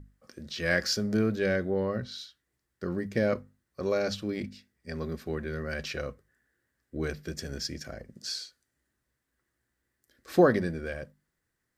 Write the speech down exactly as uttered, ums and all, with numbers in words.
the Jacksonville Jaguars, the recap of last week, and looking forward to the matchup with the Tennessee Titans. Before I get into that,